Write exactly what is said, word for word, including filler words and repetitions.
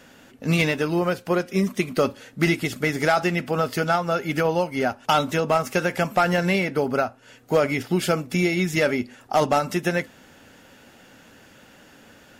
Ние не делуваме според инстинктот, бидејќи сме изградени по национална идеологија. Антиалбанската кампања не е добра. Кога ги слушам тие изјави, албанците не